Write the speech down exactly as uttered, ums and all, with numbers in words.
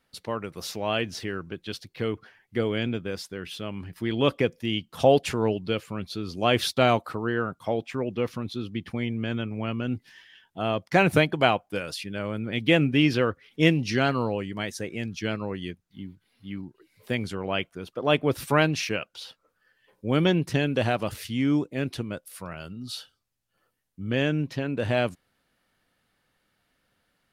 as part of the slides here, but just to go, go into this, there's some, if we look at the cultural differences, lifestyle, career, and cultural differences between men and women, uh, kind of think about this, you know, and again, these are in general, you might say in general, you, you, you, things are like this, but like with friendships, women tend to have a few intimate friends. Men tend to have